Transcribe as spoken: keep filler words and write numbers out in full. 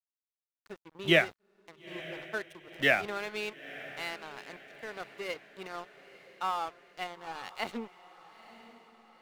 You yeah. It, and yeah. It was going to hurt you with it, yeah. You know what I mean? And uh, and sure enough did, you know? Um, and, uh, and